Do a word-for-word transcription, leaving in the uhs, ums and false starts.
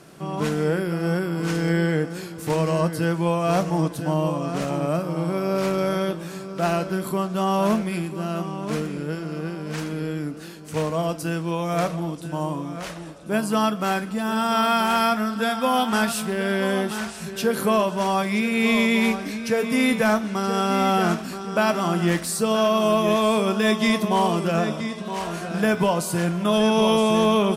فرات با عموت مادر بعد خدا میدم فرات با عموت مادر بذار برگرده با مشکش چه خوابایی که دیدم من برای یک سالگیت مادر لباس نو